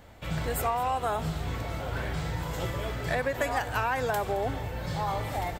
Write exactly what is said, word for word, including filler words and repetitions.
Just all the, everything at eye level. Oh, okay.